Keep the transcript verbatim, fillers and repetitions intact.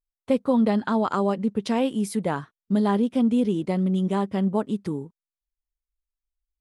Tekong dan awak-awak dipercayai sudah melarikan diri dan meninggalkan bot itu.